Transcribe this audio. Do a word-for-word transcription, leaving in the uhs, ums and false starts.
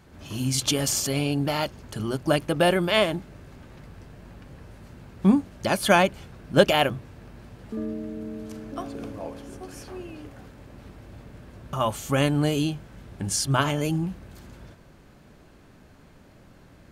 He's just saying that to look like the better man. Hmm? That's right. Look at him. Oh, so sweet. All friendly and smiling.